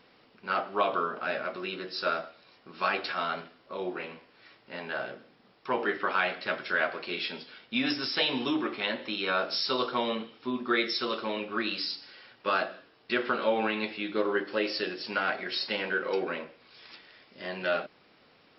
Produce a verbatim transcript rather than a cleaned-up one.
not rubber. I, I believe it's a Viton O-ring, and uh, appropriate for high temperature applications. Use the same lubricant, the uh, silicone, food grade silicone grease, but different O-ring. If you go to replace it, it's not your standard O-ring. And uh,